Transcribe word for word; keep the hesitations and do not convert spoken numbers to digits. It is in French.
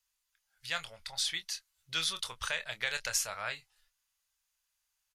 Viendront ensuite deux autres prêts à Galatasaray,